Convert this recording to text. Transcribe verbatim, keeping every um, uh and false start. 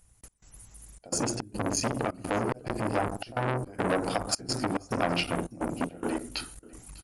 Das ist im Prinzip ein vollwertiger Jagdschein, der in der Praxis gewissen Einschränkungen unterliegt.